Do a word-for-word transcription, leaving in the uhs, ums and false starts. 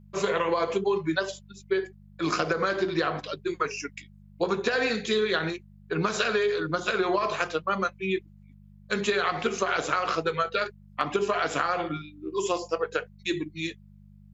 رواتبهم بنفس نسبه الخدمات اللي عم تقدمها الشركه، وبالتالي انت يعني المساله المساله واضحه تماما. انت عم ترفع اسعار خدماتك، عم ترفع اسعار القصص تبعتك مية بالمية.